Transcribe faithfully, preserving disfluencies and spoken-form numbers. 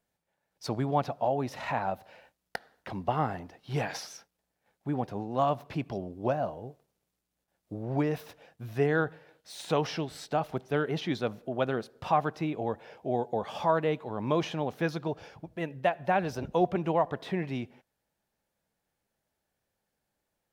So we want to always have combined, yes, we want to love people well with their social stuff, with their issues of whether it's poverty or or, or heartache or emotional or physical. And that, that is an open door opportunity